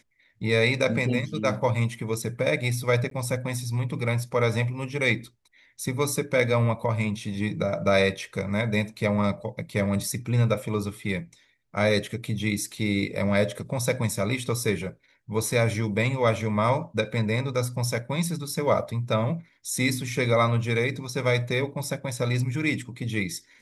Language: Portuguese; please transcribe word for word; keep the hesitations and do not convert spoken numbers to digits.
E aí, dependendo da entendi. corrente que você pegue, isso vai ter consequências muito grandes, por exemplo, no direito. Se você pega uma corrente de- da, da ética, né, dentro que é uma, co- que é uma disciplina da filosofia, a ética que diz que é uma ética consequencialista, ou seja, você agiu bem ou agiu mal, dependendo das consequências do seu ato. Então, se isso chega lá no direito, você vai ter o consequencialismo jurídico, que diz